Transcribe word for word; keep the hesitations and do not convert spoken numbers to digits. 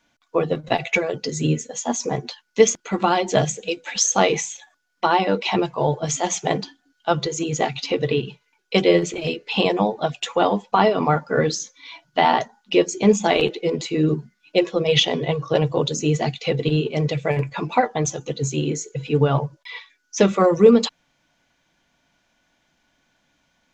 or the Vectra disease assessment. This provides us a precise biochemical assessment of disease activity. It is a panel of twelve biomarkers that gives insight into inflammation and clinical disease activity in different compartments of the disease, if you will. So for a rheumatologist,